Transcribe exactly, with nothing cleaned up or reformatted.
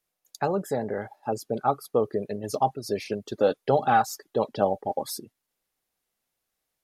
Alexander has been outspoken in his opposition to the "don't ask, don't tell" policy.